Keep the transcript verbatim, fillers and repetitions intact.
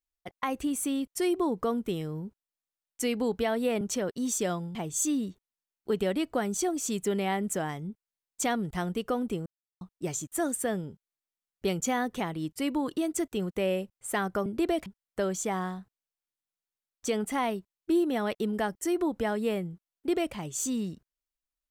I T C 水舞广场，水舞表演从以上开始。为着你观赏时阵的安全，请唔通伫广场也是做耍，并且徛离水舞演出场地三公里内。多谢。精彩美妙的音乐水舞表演，你要开始。